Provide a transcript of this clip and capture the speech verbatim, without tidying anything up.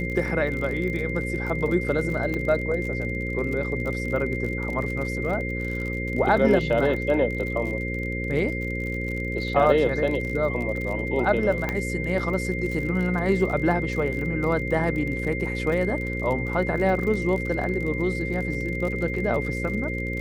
تحرق الباقيين يا اما تسيب حبه بيض، فلازم اقلب بقى كويس عشان كله ياخد نفس درجه الحمار في نفس الوقت. وقبل الشعريه في ثانيه بتتحمر. ايه الشعريه في ثانيه بتتحمر على طول. وقبل ما احس ان هي خلاص ادت اللون اللي انا عايزه قبلها بشويه، اللون اللي هو الذهبي الفاتح شويه ده، او حاطط عليها الرز وافضل اقلب الرز فيها في الزيت برده كده او في السمنه